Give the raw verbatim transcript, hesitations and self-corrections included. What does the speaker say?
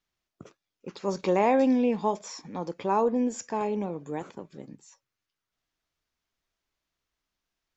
It was glaringly hot, not a cloud in the sky nor a breath of wind.